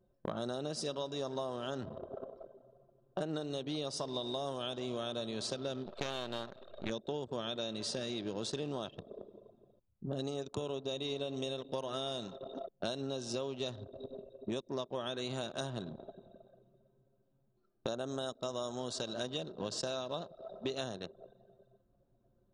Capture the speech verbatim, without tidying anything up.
وعن أنس رضي الله عنه أن النبي صلى الله عليه وعلى آله وسلم كان يطوف على نسائه بغسل واحد. من يذكر دليلا من القرآن أن الزوجة يطلق عليها أهل، فلما قضى موسى الأجل وسار بأهله